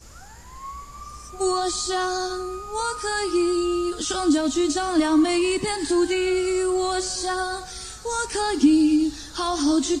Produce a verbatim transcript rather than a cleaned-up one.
我想我可以用双脚去丈量每一片土地，我想我可以好好去